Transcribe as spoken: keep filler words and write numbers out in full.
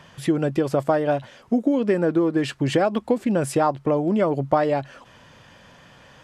Na terça-feira, o coordenador deste projeto, cofinanciado pela União Europeia,